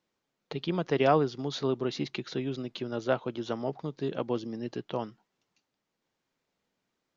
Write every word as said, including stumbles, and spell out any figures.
Такі матеріали змусили б російських союзників на Заході замовкнути або змінити тон.